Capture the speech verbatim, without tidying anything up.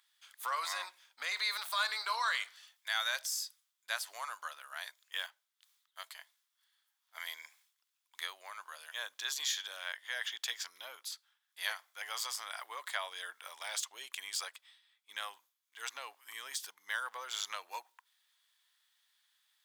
Frozen, wow. Maybe even Finding Dory. Now that's that's Warner Brother, right? Yeah. Okay. I mean, go Warner Brother. Yeah, Disney should uh, actually take some notes. Yeah. Like, like I was listening to Will Cal there uh, last week, and he's like, you know, there's no, at least the Mario Brothers, there's no woke